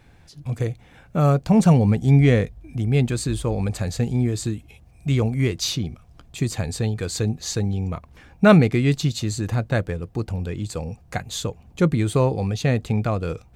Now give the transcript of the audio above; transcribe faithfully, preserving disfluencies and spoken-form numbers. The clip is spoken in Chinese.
OK， 呃，通常我们音乐里面就是说，我们产生音乐是利用乐器嘛，去产生一个声声音嘛。那每个乐器其实它代表了不同的一种感受。就比如说我们现在听到的